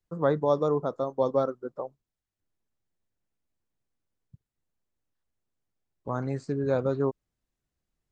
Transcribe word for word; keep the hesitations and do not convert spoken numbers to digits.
भाई बहुत बार उठाता हूँ, बहुत बार रख देता हूँ। पानी से भी ज्यादा जो